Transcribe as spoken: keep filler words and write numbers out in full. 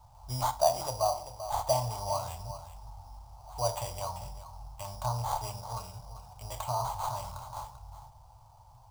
We studied about Stanley Warren, Walter Young, and Tang Sein Un in the class assignment.